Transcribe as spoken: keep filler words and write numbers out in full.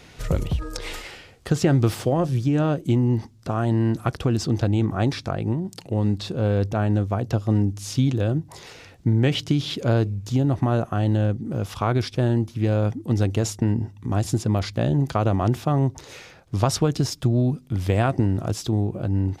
Ich freue mich. Christian, bevor wir in dein aktuelles Unternehmen einsteigen und äh, deine weiteren Ziele, möchte ich äh, dir nochmal eine äh, Frage stellen, die wir unseren Gästen meistens immer stellen, gerade am Anfang. Was wolltest du werden, als du ein